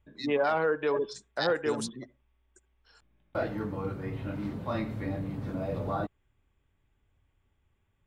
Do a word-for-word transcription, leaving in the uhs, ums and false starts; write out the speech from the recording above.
Yeah, I heard there was. I heard there was. About your motivation. I mean, you're playing FAMU tonight. A lot. Of